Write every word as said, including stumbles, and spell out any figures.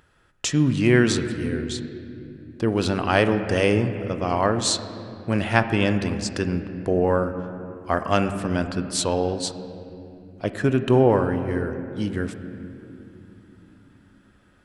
Two years of years. There was an idle day of ours when happy endings didn't bore our unfermented souls. I could adore your eager